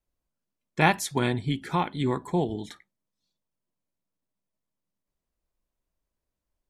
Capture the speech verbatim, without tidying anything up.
That's when he caught your cold.